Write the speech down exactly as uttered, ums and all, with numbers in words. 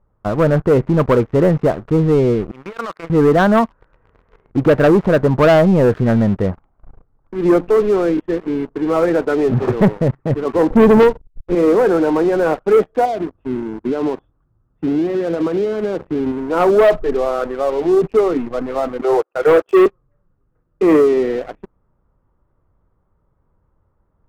bueno, este destino por excelencia, que es de invierno, que es de verano y que atraviesa la temporada de nieve finalmente. Y de otoño y, y primavera también, te lo, te lo confirmo. Eh, bueno, una mañana fresca, sin, digamos, sin nieve a la mañana, sin agua, pero ha nevado mucho y va a nevar de nuevo esta noche. Eh, así